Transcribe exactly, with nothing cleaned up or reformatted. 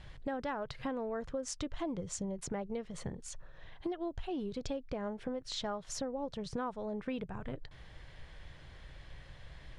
No doubt Kenilworth was stupendous in its magnificence, and it will pay you to take down from its shelf Sir Walter's novel and read about it.